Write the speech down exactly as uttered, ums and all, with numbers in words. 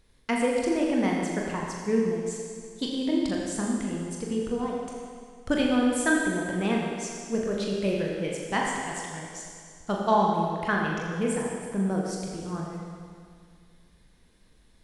As if to make amends for past rudeness, he even took some pains to be polite, putting on something of the manners with which he favored his best customers, of all mankind in his eyes the most to be honored.